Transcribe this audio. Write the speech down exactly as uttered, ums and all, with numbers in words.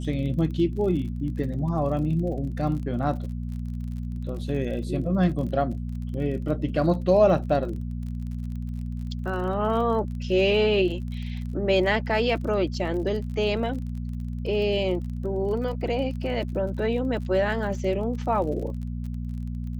en el mismo equipo y, y tenemos ahora mismo un campeonato. Entonces, siempre nos encontramos. Eh, practicamos todas las tardes. Ah, ok. Ven acá y aprovechando el tema, eh, ¿tú no crees que de pronto ellos me puedan hacer un favor?